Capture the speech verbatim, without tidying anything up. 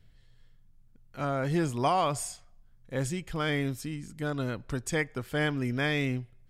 uh, his loss, as he claims he's gonna protect the family name